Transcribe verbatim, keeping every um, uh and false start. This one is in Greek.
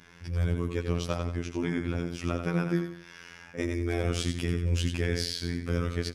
Δεν έχω και τον Στάθη Σκουρίδη, δηλαδή τους Λατέραντι. Ενημέρωση και μουσικές υπέροχες.